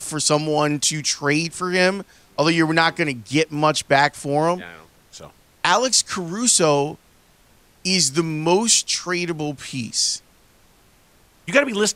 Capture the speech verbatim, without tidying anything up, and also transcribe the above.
for someone to trade for him, although you're not going to get much back for him. Yeah, I don't think so. Alex Caruso is the most tradable piece. You got to be listening.